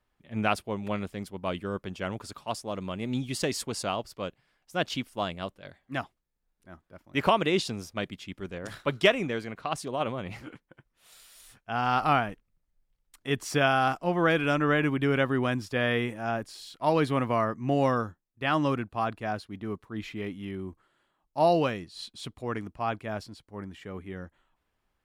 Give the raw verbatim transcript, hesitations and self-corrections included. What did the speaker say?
And that's one, one of the things about Europe in general, because it costs a lot of money. I mean, you say Swiss Alps, but it's not cheap flying out there. No, no, definitely. The accommodations might be cheaper there, but getting there is going to cost you a lot of money. uh, all right. It's uh, overrated, underrated. We do it every Wednesday. Uh, it's always one of our more downloaded podcasts. We do appreciate you always supporting the podcast and supporting the show here